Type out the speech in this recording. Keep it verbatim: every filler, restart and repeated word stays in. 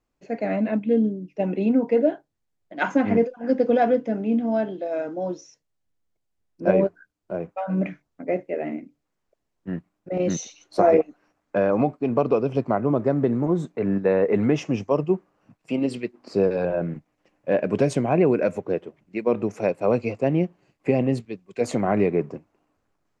كمان قبل التمرين وكده. من احسن الحاجات امم. اللي ممكن تاكلها قبل التمرين هو الموز. موز، ايوه، ايوه. تمر، حاجات كده يعني. امم. امم. ماشي صحيح. طيب. آه وممكن برضو اضيف لك معلومه جنب الموز، ال- المشمش برضو في نسبه آم، آه، بوتاسيوم عاليه، والافوكاتو دي برضو ف- فواكه تانية فيها نسبه بوتاسيوم عاليه جدا.